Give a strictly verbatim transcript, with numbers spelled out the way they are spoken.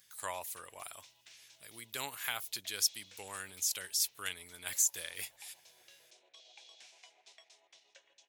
crawl for a while. Like, we don't have to just be born and start sprinting the next day.